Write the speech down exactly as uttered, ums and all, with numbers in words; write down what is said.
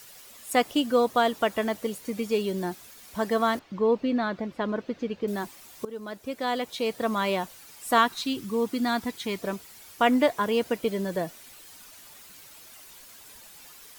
സഖിഗോപാൽ പട്ടണത്തിൽ സ്ഥിതിചെയ്യുന്ന ഭഗവാൻ ഗോപിനാഥൻ സമർപ്പിച്ചിരിക്കുന്ന ഒരു മധ്യകാല ക്ഷേത്രമായ സാക്ഷി ഗോപിനാഥ ക്ഷേത്രം പണ്ട് അറിയപ്പെട്ടിരുന്നത്